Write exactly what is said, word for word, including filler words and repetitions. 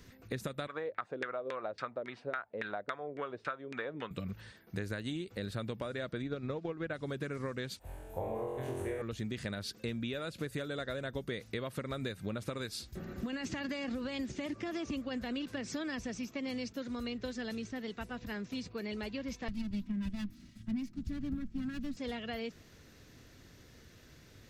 Esta tarde ha celebrado la Santa Misa en la Commonwealth Stadium de Edmonton. Desde allí, el Santo Padre ha pedido no volver a cometer errores como los que sufrieron los indígenas. Enviada especial de la cadena COPE, Eva Fernández, buenas tardes. Buenas tardes, Rubén. Cerca de cincuenta mil personas asisten en estos momentos a la misa del Papa Francisco en el mayor estadio de Canadá. Han escuchado emocionados el agradecimiento